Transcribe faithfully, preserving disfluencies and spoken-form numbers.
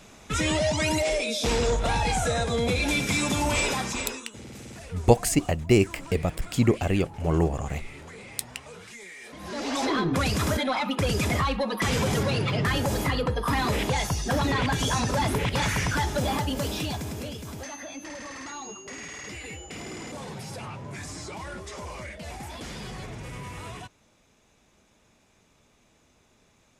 Boxi adek e bath kido ariyo moluorore.